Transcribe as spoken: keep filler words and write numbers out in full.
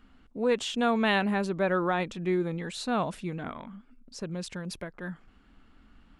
"Which no man has a better right to do than yourself, you know," said Mister Inspector.